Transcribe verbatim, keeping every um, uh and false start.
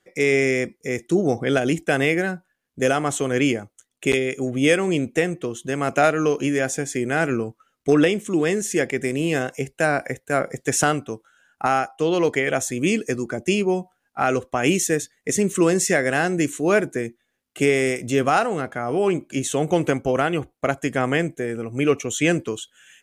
eh, estuvo en la lista negra de la masonería, que hubieron intentos de matarlo y de asesinarlo por la influencia que tenía esta, esta, este santo a todo lo que era civil, educativo, a los países, esa influencia grande y fuerte que llevaron a cabo y son contemporáneos prácticamente de los mil ochocientos,